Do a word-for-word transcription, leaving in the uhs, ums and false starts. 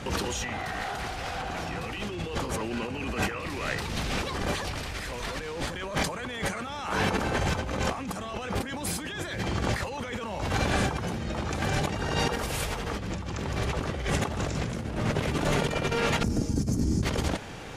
年槍のまたさを名乗るだけあるわい。ここで遅れは取れねえからな。あんたの暴れっぷりもすげえぜ郊外殿。